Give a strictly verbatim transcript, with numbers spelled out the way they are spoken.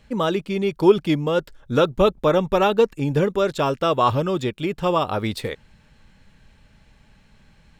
માલિકીની કુલ કિંમત લગભગ પરંપરાગત ઇંધણ પર ચાલતા વાહનો જેટલી થવા આવી છે.